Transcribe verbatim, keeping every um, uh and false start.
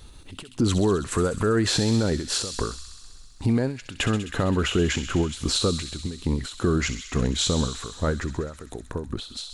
He kept his word, for that very same night at supper, he managed to turn the conversation towards the subject of making excursions during summer for hydrographical purposes.